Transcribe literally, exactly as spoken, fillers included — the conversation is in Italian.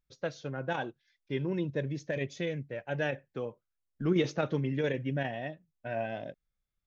stesso Nadal, che in un'intervista recente ha detto lui è stato migliore di me, eh,